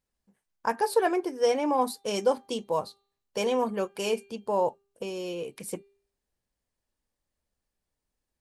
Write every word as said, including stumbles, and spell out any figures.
Acá solamente tenemos eh, dos tipos. Tenemos lo que es tipo eh, que se